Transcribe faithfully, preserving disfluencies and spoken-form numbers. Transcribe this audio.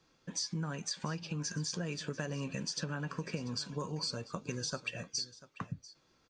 Knights, Vikings, and slaves rebelling against tyrannical kings were also popular subjects.